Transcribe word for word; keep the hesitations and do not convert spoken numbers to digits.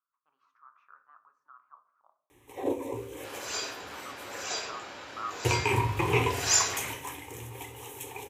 any structure, and that was not helpful.